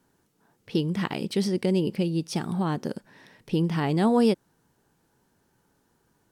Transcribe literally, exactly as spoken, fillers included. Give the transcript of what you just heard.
平台，就是跟你可以讲话的平台。然后我也